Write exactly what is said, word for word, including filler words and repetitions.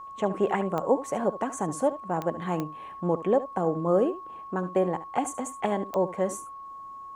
trong khi Anh và Úc sẽ hợp tác sản xuất và vận hành một lớp tàu mới mang tên là ét ét en AUKUS.